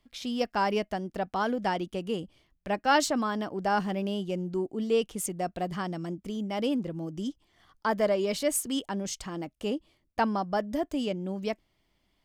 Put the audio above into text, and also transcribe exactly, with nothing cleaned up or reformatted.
ಕ್ಷೀಯ ಕಾರ್ಯತಂತ್ರ ಪಾಲುದಾರಿಕೆಗೆ ಪ್ರಕಾಶಮಾನ ಉದಾಹರಣೆ ಎಂದು ಉಲ್ಲೇಖಿಸಿದ ಪ್ರಧಾನಮಂತ್ರಿ ನರೇಂದ್ರ ಮೋದಿ, ಅದರ ಯಶಸ್ವಿ ಅನುಷ್ಠಾನಕ್ಕೆ ತಮ್ಮ ಬದ್ಧತೆಯನ್ನು ವ್ಯಕ್ತ